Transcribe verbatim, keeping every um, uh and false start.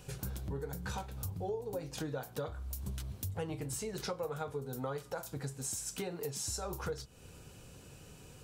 We're going to cut all the way through that duck. And you can see the trouble I have with the knife. That's because the skin is so crisp.